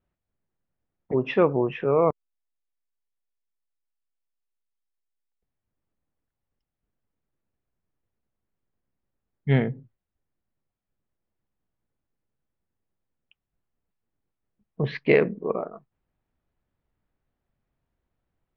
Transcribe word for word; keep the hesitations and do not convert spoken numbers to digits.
पूछो पूछो। हम्म। उसके बाद।